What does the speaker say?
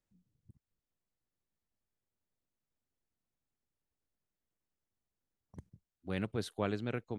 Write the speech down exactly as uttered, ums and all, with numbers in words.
Bueno, pues ¿cuáles me recom-